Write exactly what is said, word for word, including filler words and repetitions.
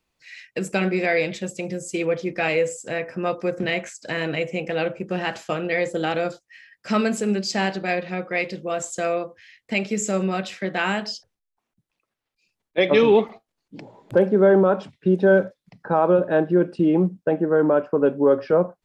It's going to be very interesting to see what you guys uh, come up with next. And I think a lot of people had fun. There's a lot of comments in the chat about how great it was. So thank you so much for that. Thank you. Thank you very much, Peter, Kabel, and your team. Thank you very much for that workshop.